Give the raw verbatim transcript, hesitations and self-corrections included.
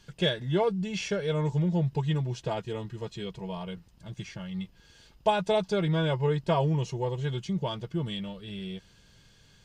Che gli Oddish erano comunque un pochino boostati, erano più facili da trovare, anche shiny. Patrat rimane la probabilità uno su quattrocentocinquanta più o meno, e